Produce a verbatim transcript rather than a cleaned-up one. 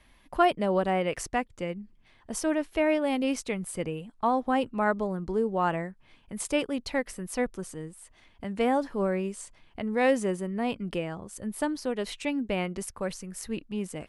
Quite know what I had expected. A sort of fairyland eastern city, all white marble and blue water, and stately Turks in surplices, and veiled houris, and roses and nightingales, and some sort of string band discoursing sweet music.